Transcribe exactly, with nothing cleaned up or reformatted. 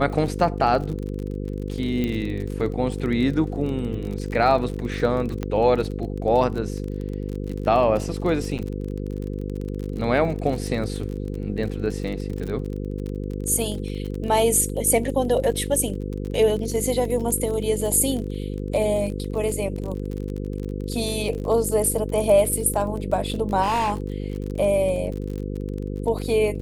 é constatado que foi construído com escravos puxando toras por cordas e tal, essas coisas assim. Não é um consenso dentro da ciência, entendeu? Sim, mas sempre quando eu, eu tipo assim, eu não sei se você já viu umas teorias assim, é, que, por exemplo, que os extraterrestres estavam debaixo do mar, é, porque